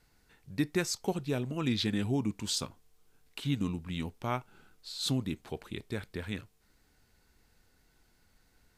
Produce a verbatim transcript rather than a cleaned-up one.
déteste cordialement les généraux de Toussaint, qui, ne l'oublions pas, sont des propriétaires terriens.